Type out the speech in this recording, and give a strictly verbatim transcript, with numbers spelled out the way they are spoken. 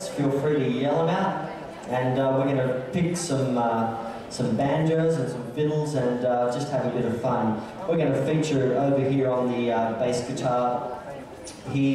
Feel free to yell them out, and uh, we're going to pick some uh, some banjos and some fiddles and uh, just have a bit of fun. We're going to feature over here on the uh, bass guitar. He